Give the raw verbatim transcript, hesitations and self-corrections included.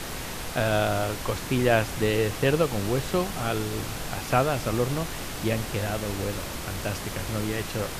uh, costillas de cerdo con hueso al, asadas al horno y han quedado, bueno, fantásticas. No había hecho